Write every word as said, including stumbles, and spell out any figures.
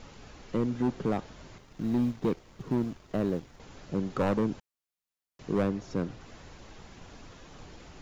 Andrew Clark, Lee Geck-Hoon Ellen, and Gordon Ransom.